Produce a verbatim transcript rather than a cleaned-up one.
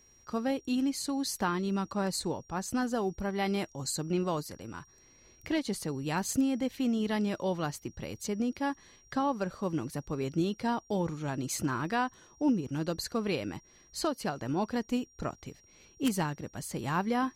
ili su u stanjima koja su opasna za upravljanje osobnim vozilima. Kreće se u jasnije definiranje ovlasti predsjednika kao vrhovnog zapovjednika oružanih snaga u mirnodopsko vrijeme. Socijaldemokrati protiv. Iz Zagreba se javlja